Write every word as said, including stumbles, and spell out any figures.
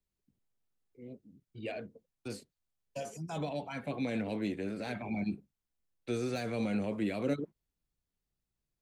Ja, das, das ist aber auch einfach mein Hobby. Das ist einfach mein, das ist einfach mein Hobby. Aber da,